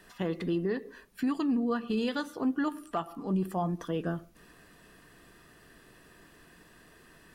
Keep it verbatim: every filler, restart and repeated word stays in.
Feldwebel führen nur Heeres- und Luftwaffenuniformträger.